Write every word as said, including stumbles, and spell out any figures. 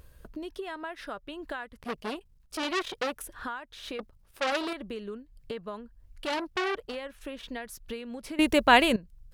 আপনি কি আমার শপিং কার্ট থেকে চেরিশএক্স হার্ট শেপ ফয়েলের বেলুন এবং ক্যাম্পিউর এয়ার ফ্রেশনার স্প্রে মুছে দিতে পারেন?